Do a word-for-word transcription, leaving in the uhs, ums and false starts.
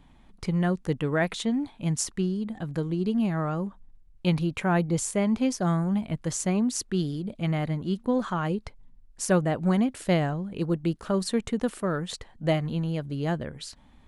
to note the direction and speed of the leading arrow, and he tried to send his own at the same speed and at an equal height, so that when it fell it would be closer to the first than any of the others.